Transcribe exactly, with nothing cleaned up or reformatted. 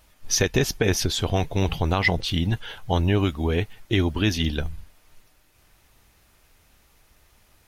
Cette espèce se rencontre en Argentine, en Uruguay et au Brésil.